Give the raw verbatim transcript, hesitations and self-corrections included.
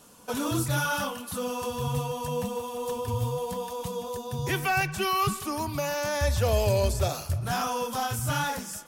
Lose count, oh. If I choose to measure, sir, now oversize.